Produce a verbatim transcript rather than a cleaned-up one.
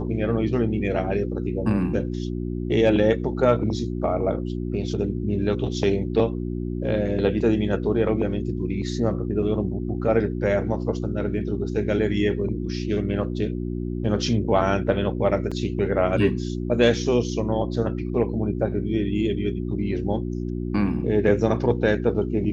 quindi erano isole minerarie praticamente. Mm. E all'epoca, quindi si parla, penso del milleottocento, eh, la vita dei minatori era ovviamente durissima perché dovevano bucare il permafrost, andare dentro queste gallerie e poi uscire meno, meno cinquanta, meno quarantacinque gradi. Adesso sono, c'è una piccola comunità che vive lì e vive di turismo, mm. ed è zona protetta perché